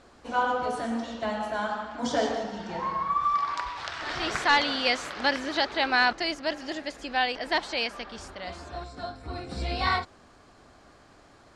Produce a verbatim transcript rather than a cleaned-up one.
Festiwalu Piosenki i Tańca Muszelki Gigier. W tej sali jest bardzo duża trema, to jest bardzo duży festiwal i zawsze jest jakiś stres.